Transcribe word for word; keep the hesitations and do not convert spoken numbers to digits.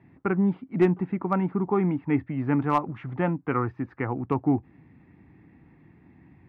prvních identifikovaných rukojmích nejspíš zemřela už v den teroristického útoku.